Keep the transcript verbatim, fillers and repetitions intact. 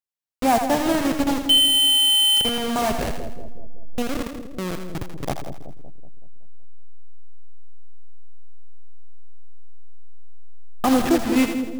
Ya sen böyle bir şeyin vardı. Ama çok büyük